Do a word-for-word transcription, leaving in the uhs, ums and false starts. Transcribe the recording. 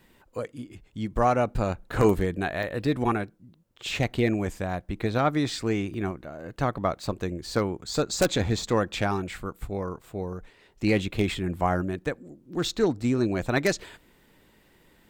You brought up uh, COVID, and I, I did want to check in with that because obviously, you know, talk about something so, so such a historic challenge for, for, for the education environment that we're still dealing with. And I guess